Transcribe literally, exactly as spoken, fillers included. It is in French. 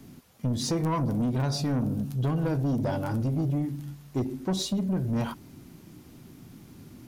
Une seconde migration dans la vie d'un individu est possible mais rare.